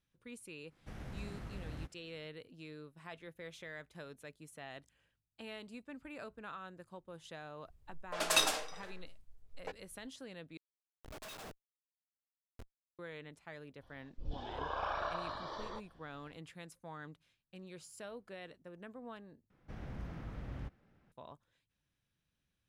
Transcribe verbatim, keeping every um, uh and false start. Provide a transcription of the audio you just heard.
Precy, you you know, you dated, you've had your fair share of toads, like you said, and you've been pretty open on the Colpo Show about having essentially an abuse. You were an entirely different woman, and you've completely grown and transformed, and you're so good. The number one